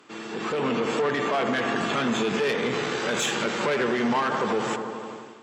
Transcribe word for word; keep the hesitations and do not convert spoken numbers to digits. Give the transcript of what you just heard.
equivalent of forty-five metric tons a day. That's a, quite a remarkable